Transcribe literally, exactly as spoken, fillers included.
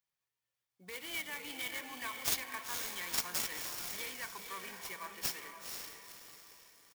Bere eragin eremu nagusia Katalunia izan zen, Lleidako probintzia batez ere.